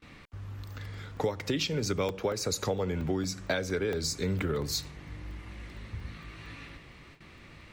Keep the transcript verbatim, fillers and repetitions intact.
Coactation is about twice as common in boys as it is in girls.